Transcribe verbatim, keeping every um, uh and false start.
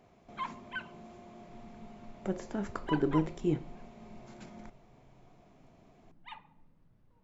подставка под ободки